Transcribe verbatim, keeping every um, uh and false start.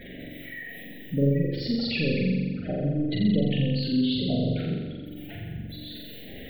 Their six children, having two daughters, reached adulthood.